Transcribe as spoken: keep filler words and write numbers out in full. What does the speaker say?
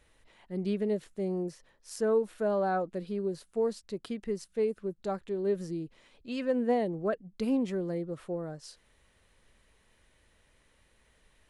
And even if things so fell out that he was forced to keep his faith with Doctor Livesey, even then, what danger lay before us?